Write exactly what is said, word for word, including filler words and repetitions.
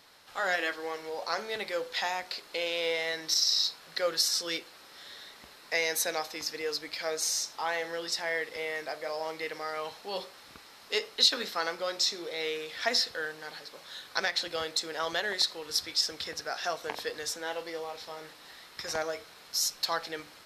Alright everyone, well I'm gonna go pack and go to sleep and send off these videos because I am really tired and I've got a long day tomorrow. Well, it, it should be fun. I'm going to a high school, or not high school, I'm actually going to an elementary school to speak to some kids about health and fitness, and that'll be a lot of fun because I like talking to